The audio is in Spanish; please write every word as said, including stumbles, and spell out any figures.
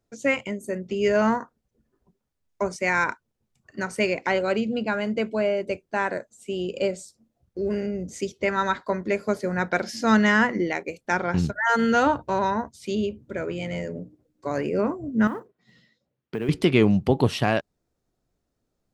en sentido, o sea, no sé, algorítmicamente puede detectar si es un sistema más complejo, si una persona la que está razonando, mm. o si proviene de un código, ¿no? Pero viste que un poco ya